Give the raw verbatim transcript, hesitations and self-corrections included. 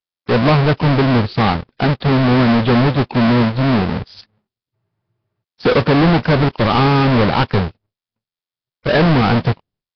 والله لكم بالمرصاد أنتم ونجندكم من الجن والإنس. سأكلمك بالقرآن والعقل، فإما أن تكون